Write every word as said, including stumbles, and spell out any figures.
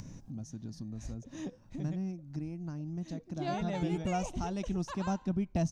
Messages सुंदर sir. मैंने grade nine में चेक कराया था, बी प्लस था, लेकिन उसके बाद कभी टेस्ट